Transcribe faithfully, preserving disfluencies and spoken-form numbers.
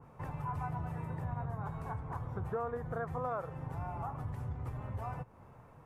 Sejoli Traveler.